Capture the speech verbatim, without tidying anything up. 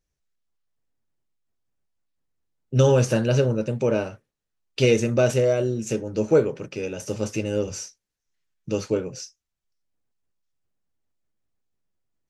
No, está en la segunda temporada, que es en base al segundo juego, porque The Last of Us tiene dos, dos juegos.